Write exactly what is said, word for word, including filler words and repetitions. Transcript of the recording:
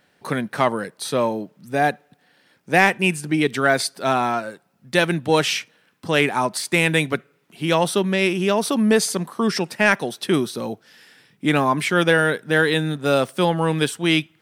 couldn't cover it. So that that needs to be addressed. Uh, Devin Bush played outstanding, but he also made he also missed some crucial tackles too. So, you know, I'm sure they're they're in the film room this week